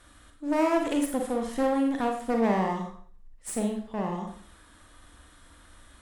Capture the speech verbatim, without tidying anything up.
Love is the fulfilling of the law. Saint Paul.